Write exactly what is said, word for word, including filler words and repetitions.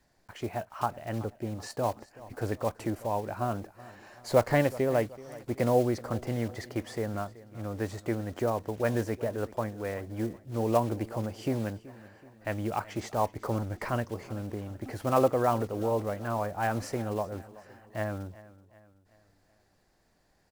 actually had, had to end up being stopped because it got too far out of hand. So I kind of feel like we can always continue, just keep saying that, you know, they're just doing the job, but when does it get to the point where you no longer become a human and um, you actually start becoming a mechanical human being? Because when I look around at the world right now, I, I am seeing a lot of um,